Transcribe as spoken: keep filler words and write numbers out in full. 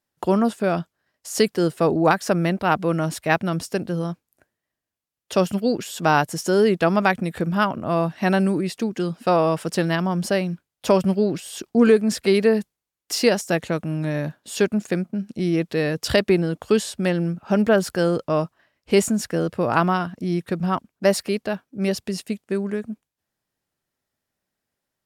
grundlovsfører, sigtet for uagtsom manddrab under skærpende omstændigheder. Torsten Ruus var til stede i dommervagten i København, og han er nu i studiet for at fortælle nærmere om sagen. Torsten Ruus, ulykken skete tirsdag klokken sytten femten i et øh, trebindet kryds mellem Håndbladsgade og Hessensgade på Amager i København. Hvad skete der mere specifikt ved ulykken?